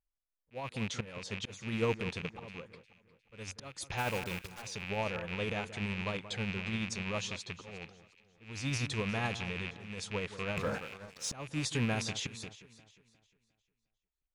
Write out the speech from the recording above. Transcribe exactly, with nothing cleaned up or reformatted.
Walking trails had just reopened to the public, but as ducks paddled in placid water and late afternoon light turned the reeds and rushes to gold, it was easy to imagine it had been this way forever. Southeastern Massachusetts